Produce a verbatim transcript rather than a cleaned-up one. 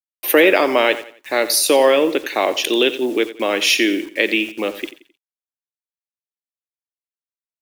afraid I might have soiled the couch a little with my shoe, Eddie Murphy.